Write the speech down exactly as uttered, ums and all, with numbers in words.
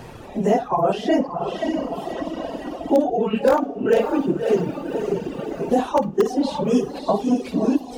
Det har skjedd. Og Olga ble på jorden. Det hadde seg slik at hun Knut